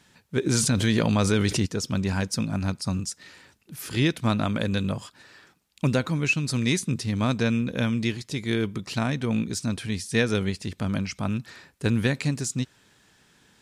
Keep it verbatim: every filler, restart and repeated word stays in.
ist es natürlich auch mal sehr wichtig, dass man die Heizung anhat, sonst friert man am Ende noch. Und da kommen wir schon zum nächsten Thema, denn ähm, die richtige Bekleidung ist natürlich sehr, sehr wichtig beim Entspannen. Denn wer kennt es nicht?